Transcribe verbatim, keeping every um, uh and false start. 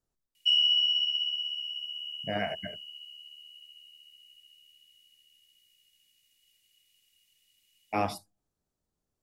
Eh, basta.